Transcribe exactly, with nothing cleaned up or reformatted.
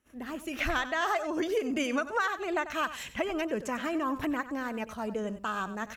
ได้สิคะได้โอ้ยยินดีมากๆเลยล่ะค่ะถ้าอย่างนั้นเดี๋ยวจะให้น้องพนักงานเนี่ยคอยเดินตามนะคะ